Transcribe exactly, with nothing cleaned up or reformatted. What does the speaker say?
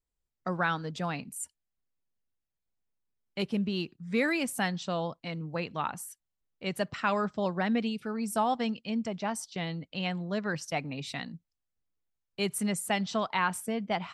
around the joints. It can be very essential in weight loss. It's a powerful remedy for resolving indigestion and liver stagnation. It's an essential acid that